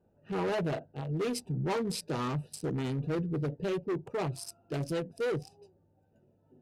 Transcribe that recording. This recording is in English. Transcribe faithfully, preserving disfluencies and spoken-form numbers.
However, at least one staff surmounted with a papal cross does exist.